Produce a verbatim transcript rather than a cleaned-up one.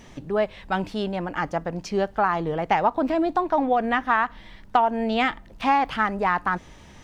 ด้วยบางทีเนี่ยมันอาจจะเป็นเชื้อกลายหรืออะไรแต่ว่าคนไข้ไม่ต้องกังวลนะคะตอนนี้แค่ทานยาตาม